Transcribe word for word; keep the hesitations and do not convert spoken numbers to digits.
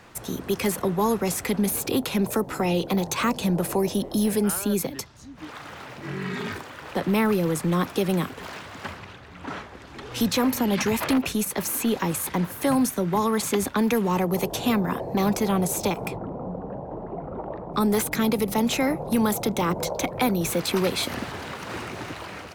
because a walrus could mistake him for prey and attack him before he even sees it. But Mario is not giving up. He jumps on a drifting piece of sea ice and films the walruses underwater with a camera mounted on a stick. On this kind of adventure, you must adapt to any situation.